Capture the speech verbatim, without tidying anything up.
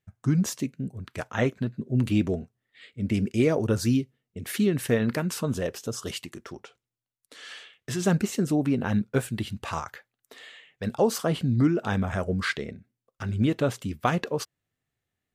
günstigen und geeigneten Umgebung, in dem er oder sie in vielen Fällen ganz von selbst das Richtige tut. Es ist ein bisschen so wie in einem öffentlichen Park. Wenn ausreichend Mülleimer herumstehen, animiert das die weitaus